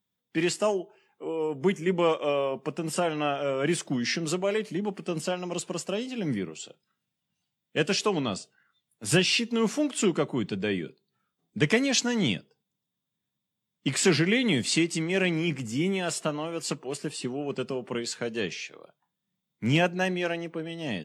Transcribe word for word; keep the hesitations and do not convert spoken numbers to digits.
перестал э, быть либо э, потенциально э, рискующим заболеть, либо потенциальным распространителем вируса. Это что у нас? Защитную функцию какую-то дает? Да, конечно, нет. И, к сожалению, все эти меры нигде не остановятся после всего вот этого происходящего. Ни одна мера не поменяется.